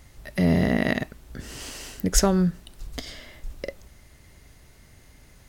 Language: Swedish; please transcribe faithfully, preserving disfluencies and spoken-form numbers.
eh, liksom